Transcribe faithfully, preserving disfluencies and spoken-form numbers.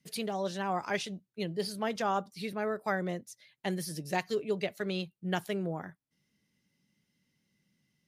fifteen dollars an hour. I should, you know, this is my job. Here's my requirements. And this is exactly what you'll get from me. Nothing more.